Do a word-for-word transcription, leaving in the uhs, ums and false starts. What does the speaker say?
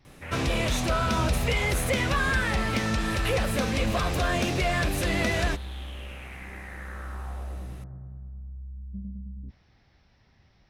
И что фестиваль, я забивал твои берцы.